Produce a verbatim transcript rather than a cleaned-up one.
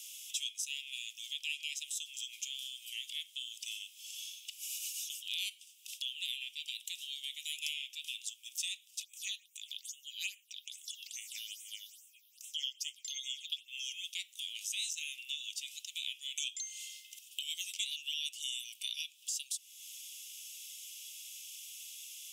chuyển sang đối với các anh nghe Samsung dùng cho máy của Apple thì không có app. Tóm lại là các bạn kết nối với cái tai nghe các bạn dùng đến chết, chấm hết, các bạn không có app, các bạn không thể nào mà tùy chỉnh theo ý các bạn muốn một cách gọi là dễ dàng như ở trên các thiết bị Android được. Đối với các thiết bị Android thì cái app Samsung